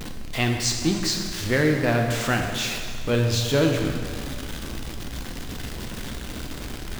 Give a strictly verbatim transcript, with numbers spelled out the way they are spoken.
and speaks very bad French, but his judgment